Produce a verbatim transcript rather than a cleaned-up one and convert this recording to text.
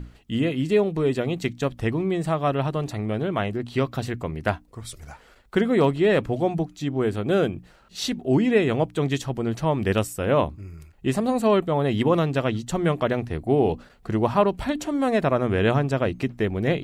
이에 이재용 부회장이 직접 대국민 사과를 하던 장면을 많이들 기억하실 겁니다. 그렇습니다. 그리고 여기에 보건복지부에서는 십오 일의 영업정지 처분을 처음 내렸어요. 음. 이 삼성서울병원에 입원 환자가 이천 명가량 되고 그리고 하루 팔천 명에 달하는 외래 환자가 있기 때문에